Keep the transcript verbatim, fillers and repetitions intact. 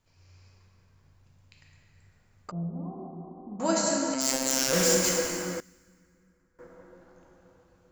восемьдесят шесть.